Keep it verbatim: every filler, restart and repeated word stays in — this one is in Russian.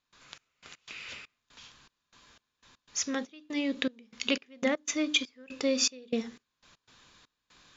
смотреть на ютубе ликвидация четвертая серия